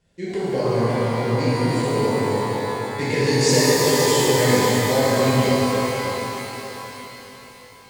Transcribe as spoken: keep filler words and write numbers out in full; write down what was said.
You provide a week before because it says it's already